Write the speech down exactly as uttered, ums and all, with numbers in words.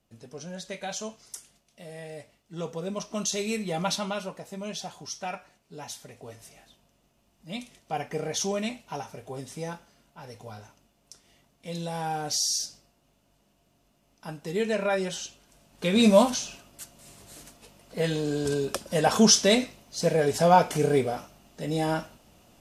Pues en este caso eh, lo podemos conseguir y a más a más lo que hacemos es ajustar las frecuencias, ¿eh? para que resuene a la frecuencia adecuada. En las anteriores radios que vimos, el, el ajuste se realizaba aquí arriba. Tenía